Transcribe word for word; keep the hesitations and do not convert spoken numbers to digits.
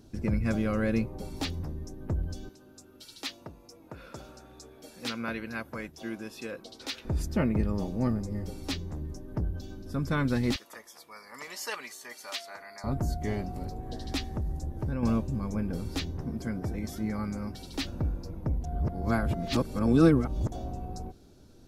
It's getting heavy already. And I'm not even halfway through this yet. It's starting to get a little warm in here. Sometimes I hate the Texas weather. I mean, it's seventy-six outside right now. It's good, but I don't want to open my windows. I'm going to turn this A C on though. Wow,